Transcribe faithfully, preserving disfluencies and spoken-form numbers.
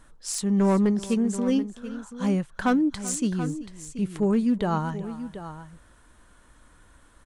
Sir Norman Kingsley, I have come to see you before you die.